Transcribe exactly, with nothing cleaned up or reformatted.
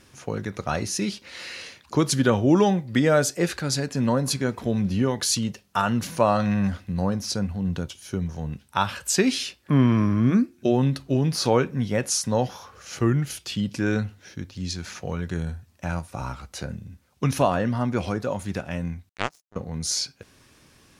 Folge dreißig. Kurze Wiederholung, B A S F-Kassette neunziger Chromdioxid Anfang neunzehnhundertfünfundachtzig. Mhm. Und uns sollten jetzt noch fünf Titel für diese Folge erwarten. Und vor allem haben wir heute auch wieder ein für uns